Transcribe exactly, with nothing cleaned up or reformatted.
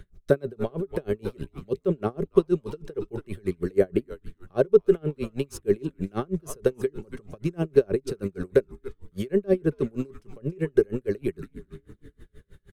தனது மாவட்ட அணியில் மொத்தம் நாற்பது முதல் தர போட்டிகளில் விளையாடி அறுபத்தி நான்கு இன்னிங்ஸ்களில் நான்கு சதங்கள் மற்றும் பதினான்கு அரை சதங்களுடன் இரண்டாயிரத்து முன்னூற்று பன்னிரண்டு ரன்களை எடுத்தார்.